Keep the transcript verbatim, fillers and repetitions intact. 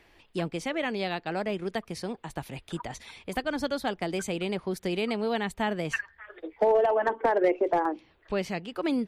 Y aunque sea verano y haga calor, hay rutas que son hasta fresquitas. Está con nosotros su alcaldesa Irene Justo. Irene, muy buenas tardes. Hola, buenas tardes, ¿qué tal? Pues aquí comentamos